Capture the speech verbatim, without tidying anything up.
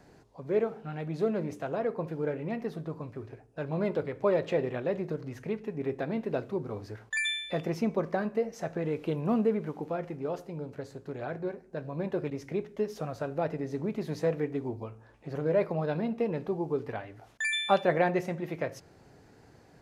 Ovvero non hai bisogno di installare o configurare niente sul tuo computer, dal momento che puoi accedere all'editor di script direttamente dal tuo browser. È altresì importante sapere che non devi preoccuparti di hosting o infrastrutture hardware, dal momento che gli script sono salvati ed eseguiti sui server di Google. Li troverai comodamente nel tuo Google Drive. Altra grande semplificazione.